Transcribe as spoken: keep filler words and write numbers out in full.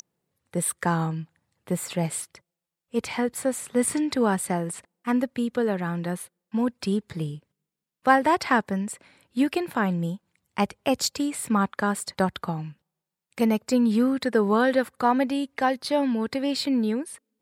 This calm, this rest, it helps us listen to ourselves and the people around us more deeply. While that happens, you can find me at h t smartcast dot com, connecting you to the world of comedy, culture, motivation news